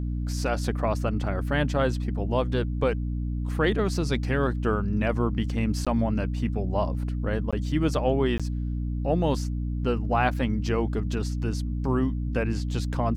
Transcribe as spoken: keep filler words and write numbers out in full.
success across that entire franchise. People loved it, but Kratos as a character never became someone that people loved, right? Like, he was always almost the laughing joke of just this brute that is just constantly